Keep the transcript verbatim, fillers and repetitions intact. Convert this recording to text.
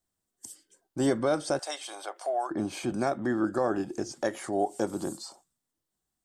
The above citations are poor and should not be regarded as actual evidence.